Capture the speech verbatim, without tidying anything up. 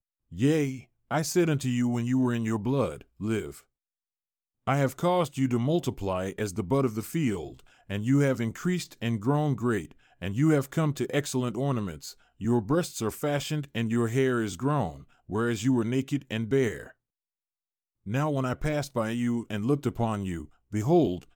Yea, I said unto you when you were in your blood, Live. I have caused you to multiply as the bud of the field, and you have increased and grown great, and you have come to excellent ornaments. Your breasts are fashioned, and your hair is grown, whereas you were naked and bare. Now when I passed by you and looked upon you, behold,